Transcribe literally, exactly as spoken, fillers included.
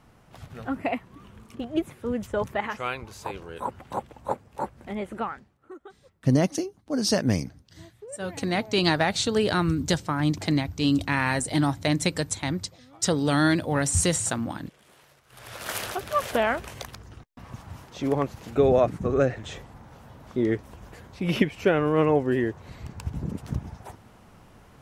No. Okay. He eats food so fast. I'm trying to savor it. And it's gone. Connecting? What does that mean? So connecting, I've actually um, defined connecting as an authentic attempt to learn or assist someone. That's not fair. She wants to go off the ledge here. She keeps trying to run over here.